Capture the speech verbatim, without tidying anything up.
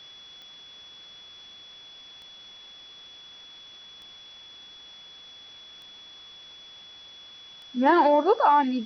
Yani orada da ani